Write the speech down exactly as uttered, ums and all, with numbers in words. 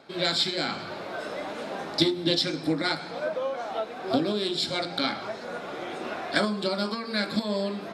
Russia তিন দেশের product হলো এই সরকার এবং জনগণ এখন